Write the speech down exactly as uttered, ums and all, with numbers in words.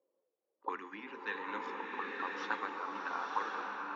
Por huir del enojo, Paul pausaba la vida a bordo.